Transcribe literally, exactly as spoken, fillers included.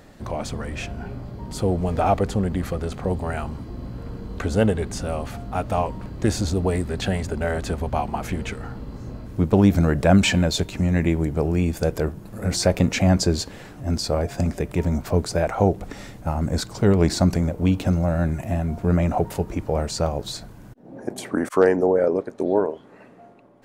incarceration. So when the opportunity for this program presented itself, I thought this is the way to change the narrative about my future. We believe in redemption as a community. We believe that there are second chances, and so I think that giving folks that hope um, is clearly something that we can learn and remain hopeful people ourselves. It's reframed the way I look at the world.